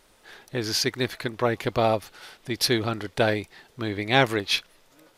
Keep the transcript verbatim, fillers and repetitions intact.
is a significant break above the two hundred day moving average.